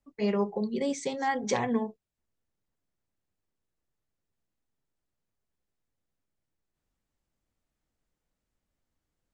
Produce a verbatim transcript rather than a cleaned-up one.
pero comida y cena ya no.